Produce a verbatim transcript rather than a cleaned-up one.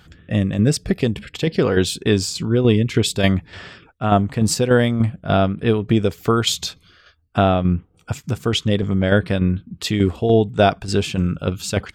And and this pick in particular is, is really interesting, um, considering um, it will be the first um, the first Native American to hold that position of Secretary